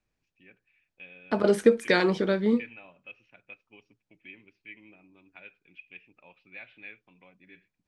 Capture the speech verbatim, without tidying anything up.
existiert. Äh, Aber das gibt's gar nicht, oder wie? Genau, das ist halt das große Problem, weswegen man dann halt entsprechend auch sehr schnell von Leuten identifiziert